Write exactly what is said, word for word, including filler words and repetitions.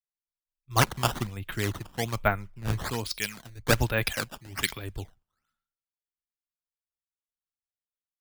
Mike Mattingly created former band No Thorskin and the Deviled Egghead music label.